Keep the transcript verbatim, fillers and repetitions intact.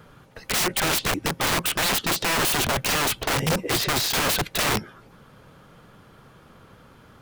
The characteristic that Barks most distinguishes McGill's playing is his sense of time.